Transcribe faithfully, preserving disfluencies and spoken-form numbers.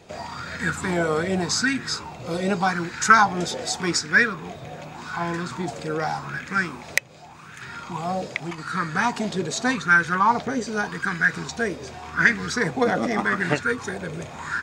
If there are any Sikhs or anybody traveling space available, all those people can ride on that plane. Well, when you come back into the States, now there's a lot of places out there come back in the States. I ain't gonna say where I came back in the States at.